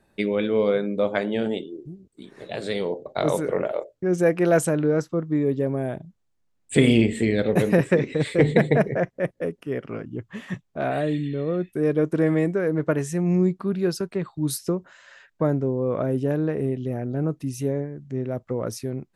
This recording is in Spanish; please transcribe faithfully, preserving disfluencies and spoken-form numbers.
y vuelvo en dos años y, y me la llevo O a sea, otro lado. o sea que la saludas por videollamada. Sí, sí, de repente sí. Qué rollo. Ay, no, pero tremendo. eh, Me parece muy curioso que justo cuando a ella le, eh, le dan la noticia de la aprobación,